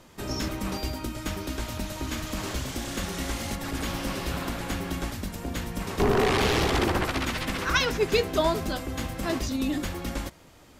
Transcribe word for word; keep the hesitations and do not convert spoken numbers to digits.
Ai, eu fiquei tonta. Tadinha.